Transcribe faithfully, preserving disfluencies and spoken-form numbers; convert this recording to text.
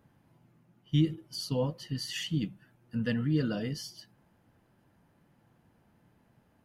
He sought his sheep, and then realized